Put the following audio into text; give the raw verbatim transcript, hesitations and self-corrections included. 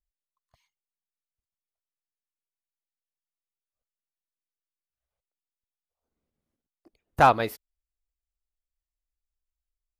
Tá, mas